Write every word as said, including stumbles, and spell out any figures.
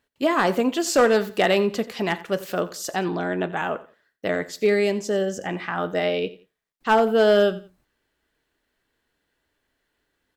yeah, I think just sort of getting to connect with folks and learn about their experiences and how they, how the